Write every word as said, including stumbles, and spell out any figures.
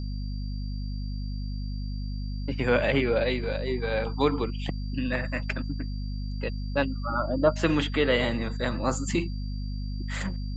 ايوه ايوه ايوه ايوه بلبل. لا، كان كان استنى، نفس المشكله يعني، فاهم قصدي.